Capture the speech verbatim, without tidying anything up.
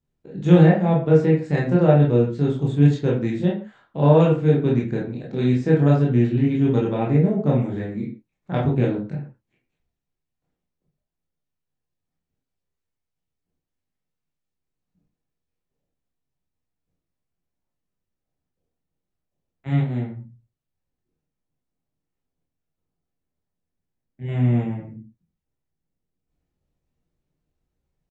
जो है आप बस एक सेंसर वाले बल्ब से उसको स्विच कर दीजिए और फिर कोई दिक्कत नहीं है। तो इससे थोड़ा-सा बिजली की जो बर्बादी है ना वो कम हो जाएगी। आपको क्या लगता है? हुँ, हुँ। हुँ।